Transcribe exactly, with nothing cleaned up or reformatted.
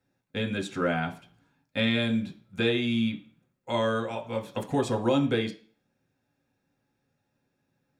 in this draft, and they are, of, of course, a run-based